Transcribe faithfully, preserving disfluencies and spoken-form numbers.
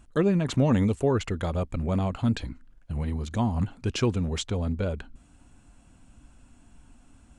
Early next morning the forester got up and went out hunting, and when he was gone the children were still in bed.